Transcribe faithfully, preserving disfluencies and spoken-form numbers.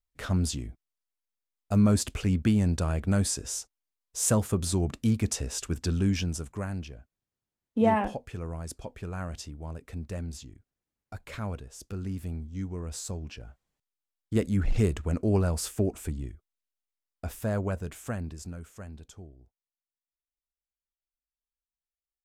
comes you. A most plebeian diagnosis, self-absorbed egotist with delusions of grandeur. Yeah. You'll popularize popularity while it condemns you. A cowardice believing you were a soldier. Yet you hid when all else fought for you. A fair-weathered friend is no friend at all.